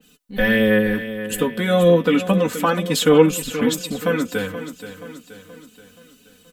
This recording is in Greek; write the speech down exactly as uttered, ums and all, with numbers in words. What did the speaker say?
Ε, στο οποίο τέλος πάντων φάνηκε σε όλους τους χρήστες, μου φαίνεται.